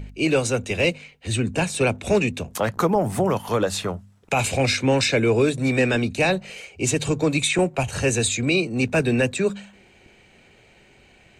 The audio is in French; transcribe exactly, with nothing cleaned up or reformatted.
et leurs intérêts. Résultat, cela prend du temps. Comment vont leurs relations ? Pas franchement chaleureuse, ni même amicale, et cette reconduction pas très assumée n'est pas de nature